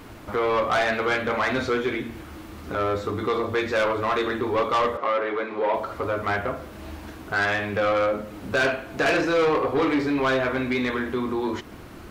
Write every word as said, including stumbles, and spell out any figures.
So I underwent a minor surgery, uh, so because of which I was not able to work out or even walk for that matter, and uh, that that is the whole reason why I haven't been able to do